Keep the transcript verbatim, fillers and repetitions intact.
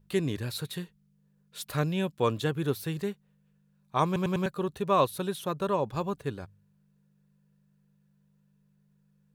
ଟିକେ ନିରାଶ ଯେ ସ୍ଥାନୀୟ ପଞ୍ଜାବୀ ରୋଷେଇରେ ଆମେ କରୁଥିବା ଅସଲି ସ୍ୱାଦର ଅଭାବ ଥିଲା।